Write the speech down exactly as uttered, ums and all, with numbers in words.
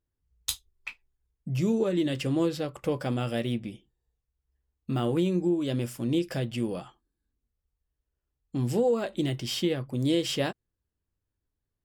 Jua linachomoza kutoka magharibi. Mawingu yamefunika jua. Mvua inatishia kunyesha.